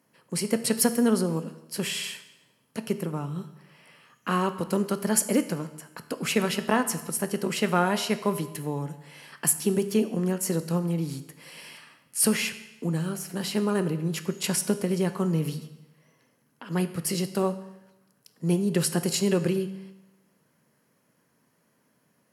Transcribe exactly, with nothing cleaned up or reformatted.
Musíte přepsat ten rozhovor, což taky trvá. A potom to teda editovat. A to už je vaše práce. V podstatě to už je váš jako výtvor. A s tím by ti umělci do toho měli jít. Což u nás v našem malém rybníčku často ty lidi jako neví. A mají pocit, že to není dostatečně dobrý